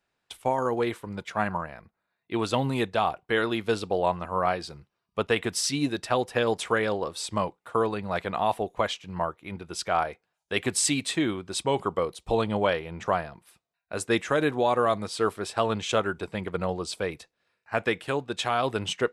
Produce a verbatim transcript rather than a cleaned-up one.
far away from the trimaran. It was only a dot, barely visible on the horizon, but they could see the telltale trail of smoke curling like an awful question mark into the sky. They could see, too, the smoker boats pulling away in triumph. As they treaded water on the surface, Helen shuddered to think of Enola's fate. Had they killed the child and stripped